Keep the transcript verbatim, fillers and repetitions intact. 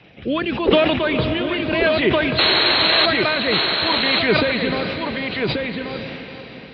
O único dono dois mil e treze. Por vinte e seis e nove. Por vinte e seis e nove.